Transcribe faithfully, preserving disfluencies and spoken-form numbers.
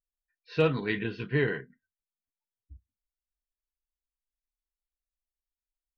suddenly disappeared.